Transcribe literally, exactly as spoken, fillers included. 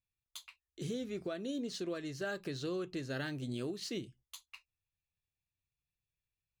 Hivi kwa nini suruali zake zote za rangi nyeusi?